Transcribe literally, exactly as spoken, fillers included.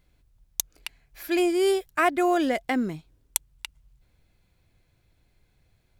Fli ɣi aɖewo le eme.